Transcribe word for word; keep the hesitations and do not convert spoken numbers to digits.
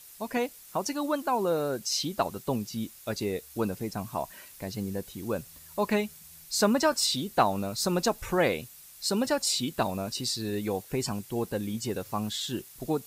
OK， 好，这个问到了祈祷的动机，而且问得非常好，感谢您的提问。OK， 什么叫祈祷呢？什么叫 pray？ 什么叫祈祷呢？其实有非常多的理解的方式，不过